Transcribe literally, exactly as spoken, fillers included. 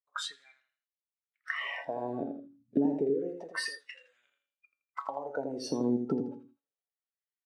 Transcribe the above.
Lääkeyritykset organisoitu